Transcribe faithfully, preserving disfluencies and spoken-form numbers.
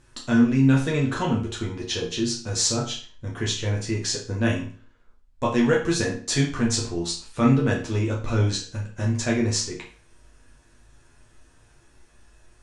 Only nothing in common between the churches as such and Christianity except the name, but they represent two principles fundamentally opposed and antagonistic.